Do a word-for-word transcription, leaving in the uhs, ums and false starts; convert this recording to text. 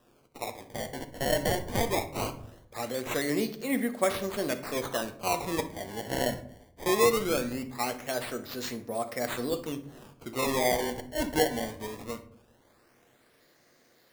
Topics are unique interview questions and episodes starting off independent. For whether you're a new podcast or existing broadcaster looking to go on a bit more engagement,